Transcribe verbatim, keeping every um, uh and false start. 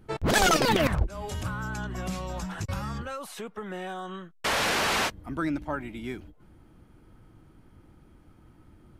No, I know I'm no Superman. I'm bringing the party to you.